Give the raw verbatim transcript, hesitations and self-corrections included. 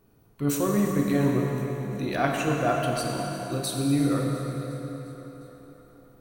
Before we begin with the actual baptism, let's renew our